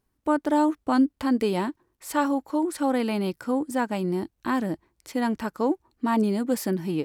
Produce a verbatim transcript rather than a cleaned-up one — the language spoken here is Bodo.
पतराव पन्त थान्दैआ शाहुखौ सावरायलायनायखौ जागायनो आरो थिरांथाखौ मानिनो बोसोन होयो।